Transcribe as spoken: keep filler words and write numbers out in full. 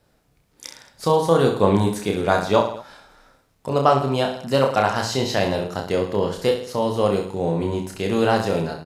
想像力を身につけるラジオ。この番組はゼロから発信者になる過程を通して想像力を身につけるラジオになって